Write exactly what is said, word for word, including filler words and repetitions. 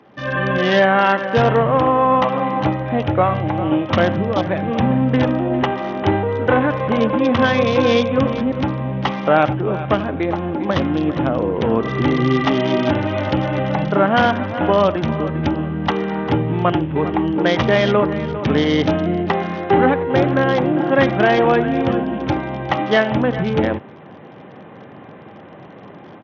อยากจะร้องให้กล้องไปทั่วแผ่นดินรักที่ให้ยุพินตราบทั่วฟ้าดินไม่มีเท่าทีรักบริสุทธิ์มันผุดในใจล้นปลีรักในในใครใครไว้ยังไม่เทียม